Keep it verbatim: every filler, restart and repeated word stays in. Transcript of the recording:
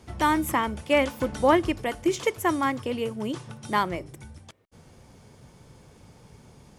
कप्तान सैम केर फुटबॉल के प्रतिष्ठित सम्मान के लिए हुई नामित।